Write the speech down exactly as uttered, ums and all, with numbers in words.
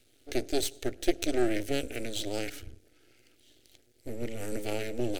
at this particular event in his life, we would learn a valuable